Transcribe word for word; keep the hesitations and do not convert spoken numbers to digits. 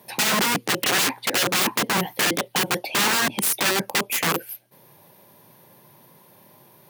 followed the direct or rapid method of attaining hysterical truth.